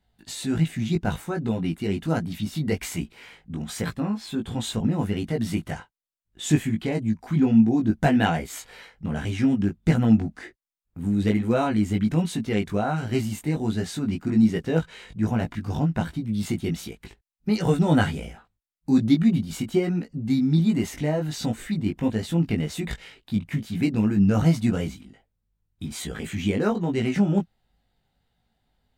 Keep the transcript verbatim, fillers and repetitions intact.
se réfugiaient parfois dans des territoires difficiles d'accès, dont certains se transformaient en véritables États. Ce fut le cas du Quilombo de Palmarès, dans la région de Pernambouc. Vous allez le voir, les habitants de ce territoire résistèrent aux assauts des colonisateurs durant la plus grande partie du dix-septième siècle. Mais revenons en arrière. Au début du dix-septième, des milliers d'esclaves s'enfuient des plantations de canne à sucre qu'ils cultivaient dans le nord-est du Brésil. Ils se réfugient alors dans des régions montagneuses.